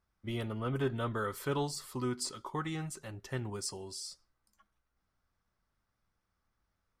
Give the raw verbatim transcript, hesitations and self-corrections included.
be an unlimited number of fiddles, flutes, accordions, and tin whistles.